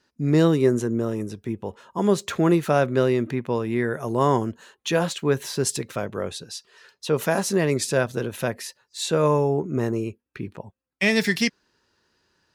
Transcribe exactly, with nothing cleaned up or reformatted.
millions and millions of people, almost twenty-five million people a year alone, just with cystic fibrosis. So fascinating stuff that affects so many people. And if you're keeping